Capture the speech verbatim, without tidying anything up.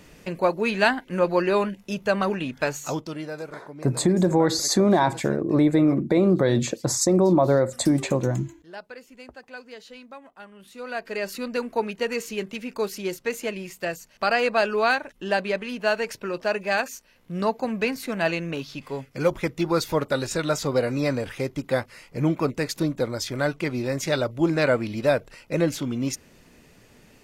en Coahuila, Nuevo León y Tamaulipas. The two divorced soon after, leaving Bainbridge a single mother of two children. La presidenta Claudia Sheinbaum anunció la creación de un comité de científicos y especialistas para evaluar la viabilidad de explotar gas no convencional en México. El objetivo es fortalecer la soberanía energética en un contexto internacional que evidencia la vulnerabilidad en el suministro